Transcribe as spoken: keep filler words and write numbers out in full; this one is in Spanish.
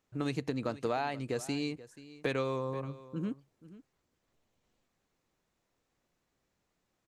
No me dijiste ni cuánto va, ni qué así, pero... ujú.